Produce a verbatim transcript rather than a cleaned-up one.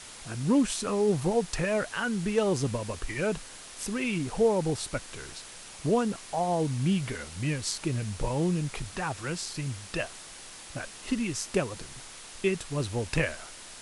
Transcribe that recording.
and Rousseau, Voltaire, and Beelzebub appeared, three horrible spectres, one all meagre, mere skin and bone, and cadaverous seemed death, that hideous skeleton, it was Voltaire,